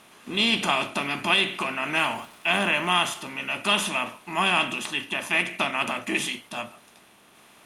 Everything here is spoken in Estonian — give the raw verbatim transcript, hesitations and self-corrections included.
Nii kaotame paikkonna näo. Ääremaastumine kasvab, majanduslik efekt on aga küsitav.